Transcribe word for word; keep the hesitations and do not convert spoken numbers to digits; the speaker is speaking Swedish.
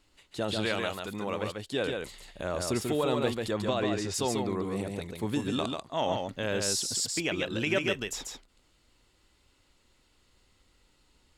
Kanske, Kanske redan efter några veckor. veckor. Ja, så, så du får, får en vecka, vecka varje, varje säsong då du helt enkelt får vila. vila. Ja, ja. Eh, spelledigt.